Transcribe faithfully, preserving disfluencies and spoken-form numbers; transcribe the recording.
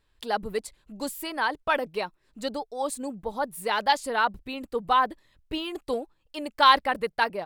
Club ਵਿੱਚ ਗੁੱਸੇ ਨਾਲ ਭੜਕ ਗਿਆ ਜਦੋਂ ਉਸ ਨੂੰ ਬਹੁਤ ਜ਼ਿਆਦਾ ਸ਼ਰਾਬ ਪੀਣ ਤੋਂ ਬਾਅਦ ਪੀਣ ਤੋਂ ਇਨਕਾਰ ਕਰ ਦਿੱਤਾ ਗਿਆ।